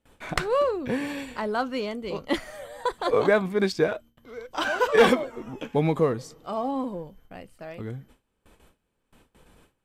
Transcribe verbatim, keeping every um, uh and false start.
Woo! I love the ending. Oh, we haven't finished yet. Oh. Yeah, one more chorus. Oh, right, sorry. Okay.